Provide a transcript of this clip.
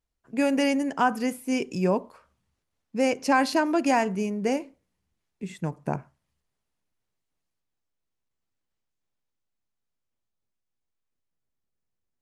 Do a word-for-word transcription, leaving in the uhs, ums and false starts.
Gönderenin adresi yok ve çarşamba geldiğinde üç nokta.